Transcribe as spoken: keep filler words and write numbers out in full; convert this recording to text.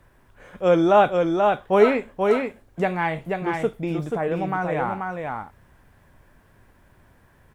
เออเลิศเออเลิศเฮ้ยเฮ้ยยังไงยังไงรู้สึกดีใจเรื่องมากๆเลยอ่ะ